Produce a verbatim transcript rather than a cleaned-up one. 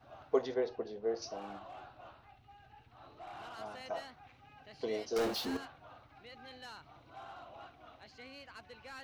Por diversão, por diversão. Ah, tá. Clientes antigos.